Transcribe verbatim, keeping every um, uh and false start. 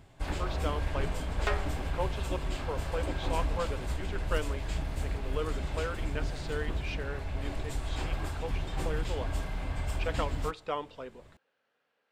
First down playbook. Coach is looking for a playbook software that is user-friendly and can deliver the clarity necessary to share and communicate with Steve with coaches and players alike. Check out First Down Playbook.